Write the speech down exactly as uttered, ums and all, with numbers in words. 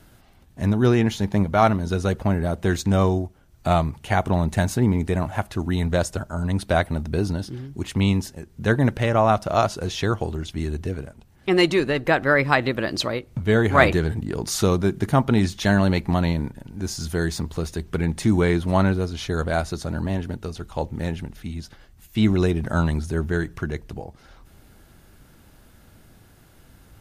And the really interesting thing about them is, as I pointed out, there's no um, capital intensity, meaning they don't have to reinvest their earnings back into the business, mm-hmm. which means they're going to pay it all out to us as shareholders via the dividend. And they do. They've got very high dividends, right? Very high right. dividend yields. So the, the companies generally make money, and this is very simplistic, but in two ways. One is as a share of assets under management. Those are called management fees. Fee-related earnings, they're very predictable.